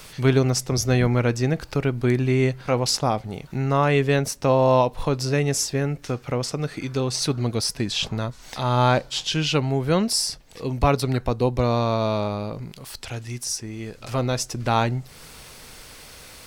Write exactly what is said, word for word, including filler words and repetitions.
Byli u nas tam znajomi rodziny, które byli prawosławni. No i więc to obchodzenie święt prawosławnych i do siódmego stycznia. A szczerze mówiąc, bardzo mnie podoba w tradycji dwanaście dań.